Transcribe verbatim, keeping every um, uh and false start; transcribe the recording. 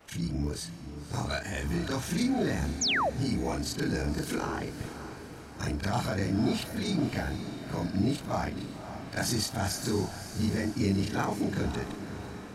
Fliegen muss. Aber er will doch fliegen lernen. He wants to learn to fly. Ein Drache, der nicht fliegen kann, kommt nicht weit. Das ist fast so, wie wenn ihr nicht laufen könntet.